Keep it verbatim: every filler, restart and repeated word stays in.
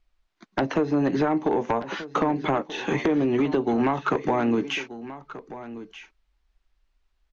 It is an example of a compact, human-readable markup language.